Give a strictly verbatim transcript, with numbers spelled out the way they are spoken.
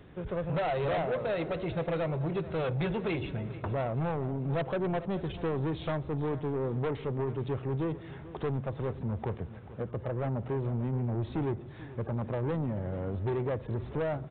Да, и да. Работа ипотечной программы будет безупречной. Да, ну, необходимо отметить, что здесь шансы будет, больше будет у тех людей, кто непосредственно копит. Эта программа призвана именно усилить это направление, сберегать средства.